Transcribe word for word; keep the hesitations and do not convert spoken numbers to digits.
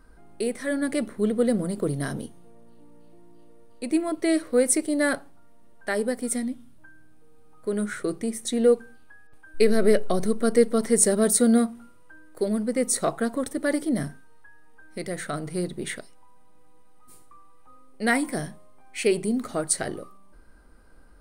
এ ধারণাকে ভুল বলে মনে করি না আমি। ইতিমধ্যে হয়েছে কিনা তাই বা কি জানে। কোনো সতী স্ত্রীলোক এভাবে অধঃপতের পথে যাবার জন্য কোমর বেঁধে ঝগড়া করতে পারে কিনা, এটা সন্দেহের বিষয়। নায়িকা সেই দিন ঘর ছাড়ল।